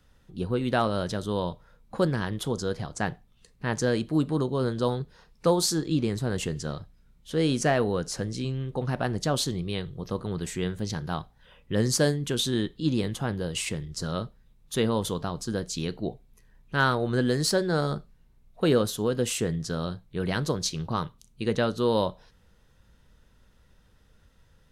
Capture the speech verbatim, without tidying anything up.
也会遇到了叫做困难、挫折、挑战。那这一步一步的过程中，都是一连串的选择。所以在我曾经公开班的教室里面，我都跟我的学员分享到，人生就是一连串的选择，最后所导致的结果。那我们的人生呢，会有所谓的选择，有两种情况，一个叫做